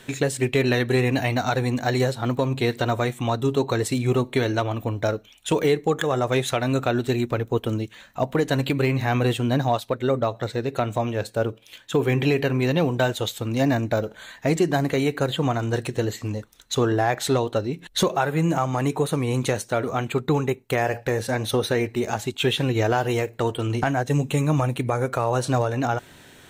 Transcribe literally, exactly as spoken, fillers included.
Class retired librarian అయిన Arvind alias Anupam Kher తన wife మధుతో కలిసి యూరోప్కి వెళ్దాం అనుకుంటారు. సో ఎయిర్పోర్ట్లో వాళ్ళ వైఫ్ సడన్గా కళ్ళు తిరిగి పడిపోతుంది. అప్పుడే తనకి బ్రెయిన్ హ్యామరేజ్ ఉందని హాస్పిటల్లో డాక్టర్స్ అయితే కన్ఫర్మ్ చేస్తారు. సో వెంటిలేటర్ మీదనే ఉండాల్సి వస్తుంది అని అంటారు. అయితే దానికి అయ్యే ఖర్చు మనందరికీ తెలిసిందే. సో ల్యాక్స్లో అవుతుంది. సో అరవింద్ ఆ మనీ కోసం ఏం చేస్తాడు అండ్ చుట్టూ ఉండే క్యారెక్టర్స్ అండ్ సొసైటీ ఆ సిచ్యువేషన్ ఎలా రియాక్ట్ అవుతుంది అండ్ అతి ముఖ్యంగా మనకి బాగా కావాల్సిన వాళ్ళని అలా